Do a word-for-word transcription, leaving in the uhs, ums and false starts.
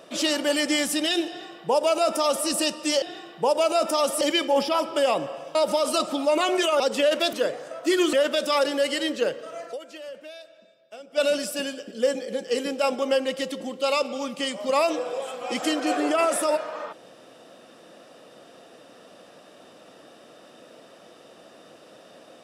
Büyükşehir Belediyesi'nin babana tahsis ettiği, babana tahsis evi boşaltmayan, daha fazla kullanan bir C H P, dil C H P tarihine gelince o C H P emperyalistlerin elinden bu memleketi kurtaran, bu ülkeyi kuran, İkinci Dünya Savaşı